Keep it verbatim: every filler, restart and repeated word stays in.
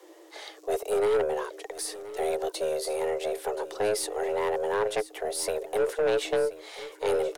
With inanimate objects, they're able to use the energy from a place or inanimate object to receive information and